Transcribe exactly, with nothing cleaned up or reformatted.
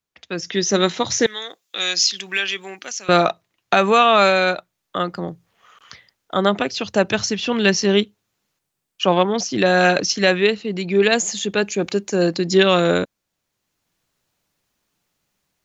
Parce que ça va forcément, euh, si le doublage est bon ou pas, ça va avoir euh, un, comment, un impact sur ta perception de la série. Genre vraiment, si la, si la V F est dégueulasse, je sais pas, tu vas peut-être te dire... Euh...